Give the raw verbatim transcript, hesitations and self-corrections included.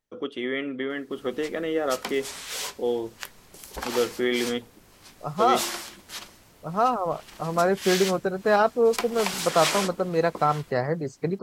तो कुछ इवेंट बिवेंट कुछ होते हैं क्या नहीं यार आपके वो उधर फील्ड में हाँ। कभी? हाँ हम- हमारे फील्डिंग होते रहते हैं। आपको मैं बताता हूँ मतलब मेरा काम क्या है बेसिकली।